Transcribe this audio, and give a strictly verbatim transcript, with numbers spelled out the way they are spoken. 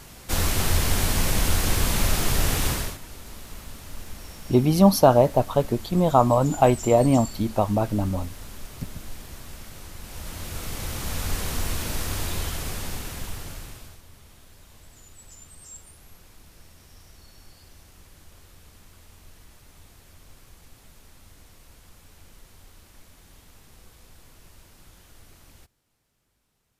Les visions s'arrêtent après que Chiméramon a été anéanti par Magnamon.